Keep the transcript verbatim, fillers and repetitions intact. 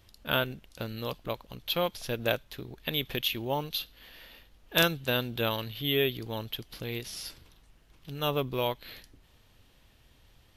and a node block on top. Set that to any pitch you want. And then down here you want to place another block